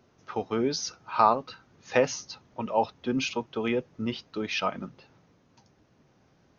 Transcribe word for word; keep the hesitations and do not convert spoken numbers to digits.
Porös, hart, fest und auch dünn strukturiert, nicht durchscheinend.